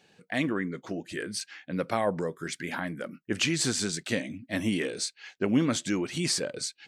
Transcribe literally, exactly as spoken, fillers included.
angering the cool kids and the power brokers behind them. If Jesus is a king, and he is, then we must do what he says,